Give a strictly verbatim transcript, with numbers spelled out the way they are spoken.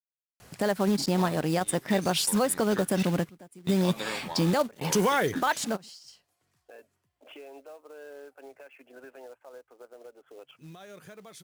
Telefonicznie major Jacek Herbasz z Wojskowego Centrum Rekrutacji w Gdyni. Dzień dobry. Czuwaj! Baczność! Dzień dobry Pani Kasiu, dzień dobry Pani Rafale, pozdrawiam Radio Słuchacz. Major Herbasz,